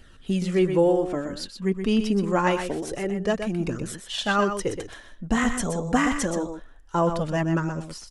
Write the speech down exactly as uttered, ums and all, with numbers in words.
His revolvers, repeating rifles, and ducking guns shouted, "Battle! Battle!" out of their mouths.